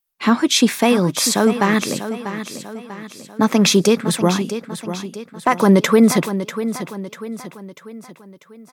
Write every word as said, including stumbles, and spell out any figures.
How had she failed so badly? Nothing she did was right. Back when the twins had